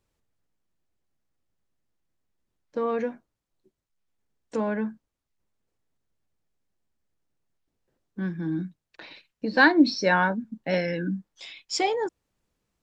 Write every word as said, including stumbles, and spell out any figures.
Doğru. Doğru. Hı hı. Güzelmiş ya. Ee, şey